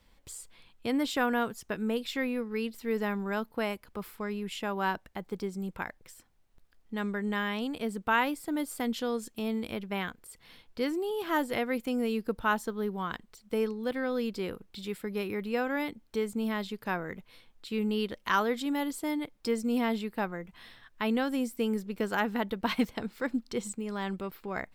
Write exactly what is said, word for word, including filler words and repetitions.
in the show notes, but make sure you read through them real quick before you show up at the Disney parks. Number nine is buy some essentials in advance. Disney has everything that you could possibly want. They literally do. Did you forget your deodorant? Disney has you covered. Do you need allergy medicine? Disney has you covered. I know these things because I've had to buy them from Disneyland before.